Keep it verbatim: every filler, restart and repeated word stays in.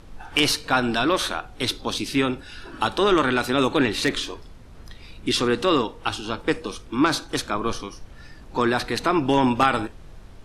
escandalosa exposición a todo lo relacionado con el sexo y sobre todo a sus aspectos más escabrosos, con las que están bombardeando